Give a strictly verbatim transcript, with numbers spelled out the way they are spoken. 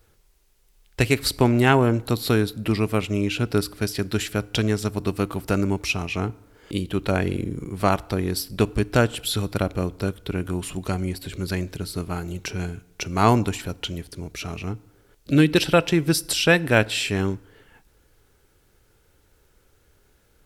Tak jak wspomniałem, to co jest dużo ważniejsze, to jest kwestia doświadczenia zawodowego w danym obszarze i tutaj warto jest dopytać psychoterapeutę, którego usługami jesteśmy zainteresowani, czy, czy ma on doświadczenie w tym obszarze. No i też raczej wystrzegać się